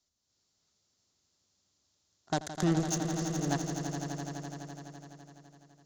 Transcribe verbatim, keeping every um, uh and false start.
Отключено.